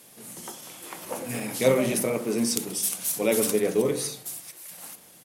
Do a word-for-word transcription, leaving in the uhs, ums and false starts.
Quero registrar a presença dos colegas vereadores.